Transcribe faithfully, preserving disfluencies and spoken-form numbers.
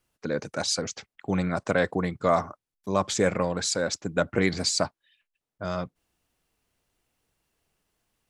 näyttelijöitä tässä, just kuningattaren ja kuninkaan lapsien roolissa ja sitten tämä prinsessa.